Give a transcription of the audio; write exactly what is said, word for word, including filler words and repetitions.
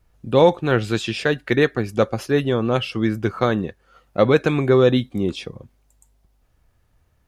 Долг наш защищать крепость до последнего нашего издыхания, об этом и говорить нечего.